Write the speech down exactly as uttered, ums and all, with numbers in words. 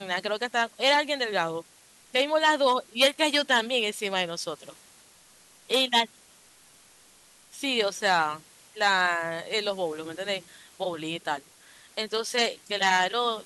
creo que estaba, era alguien delgado. Caímos las dos y él cayó también encima de nosotros. Y la, sí, o sea, la, en los bowls, ¿me entendés? Bowling y tal. Entonces, claro,